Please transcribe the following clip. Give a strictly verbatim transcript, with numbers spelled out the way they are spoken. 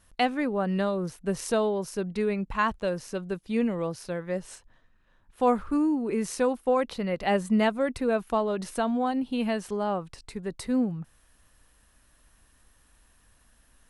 Everyone knows the soul-subduing pathos of the funeral service. For who is so fortunate as never to have followed someone he has loved to the tomb?